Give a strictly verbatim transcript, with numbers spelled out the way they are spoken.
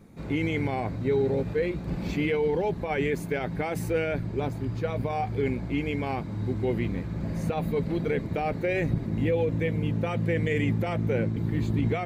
inima Europei și Europa este acasă la Suceava, în inima Bucovinei. S-a făcut dreptate, e o demnitate meritată câștigată